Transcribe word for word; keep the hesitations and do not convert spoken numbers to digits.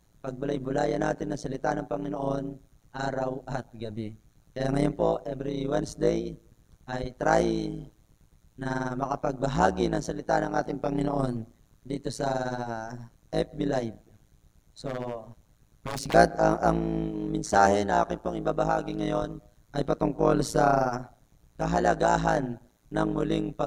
pagbulay-bulayan natin ng salita ng Panginoon araw at gabi. Kaya ngayon po, every Wednesday, ay try na makapagbahagi ng salita ng ating Panginoon dito sa F B Live. So, praise God, ang, ang mensahe na aking pong ibabahagi ngayon ay patungkol sa kahalagahan ng muling pag